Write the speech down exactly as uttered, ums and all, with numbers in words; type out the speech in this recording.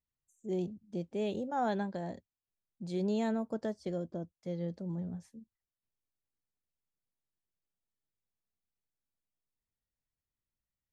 ついてて、今はなんか、ジュニアの子たちが歌ってると思います。